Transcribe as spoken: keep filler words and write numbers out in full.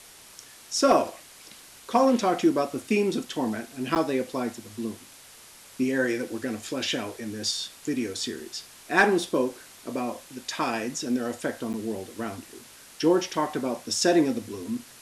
So, Colin talked to you about the themes of torment and how they apply to the bloom, the area that we're going to flesh out in this video series. Adam spoke about the tides and their effect on the world around you. George talked about the setting of the bloom